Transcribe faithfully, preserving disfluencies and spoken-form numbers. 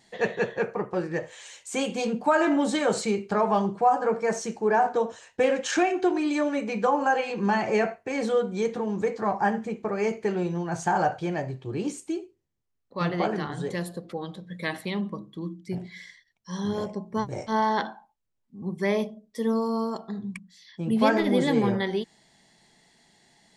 A proposito, senti, in quale museo si trova un quadro che è assicurato per cento milioni di dollari, ma è appeso dietro un vetro antiproiettile in una sala piena di turisti? In Quale dei quale tanti a museo? sto punto? Perché alla fine un po' tutti. Eh, Ah, beh, beh, papà, vetro. mm, in Mi viene quale da dire la Monna museo? Lisa.